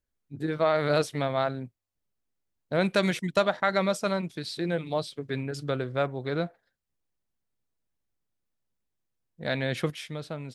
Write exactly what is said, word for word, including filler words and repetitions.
دي فايف اسمع يا معلم. لو انت مش متابع حاجة مثلا في الصين المصري بالنسبة للفاب وكده، يعني شفتش مثلا